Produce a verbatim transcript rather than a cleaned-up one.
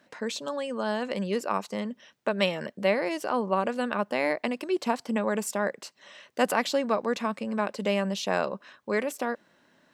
personally love and use often, but man, there is a lot of them out there and it can be tough to know where to start. That's actually what we're talking about today on the show, where to start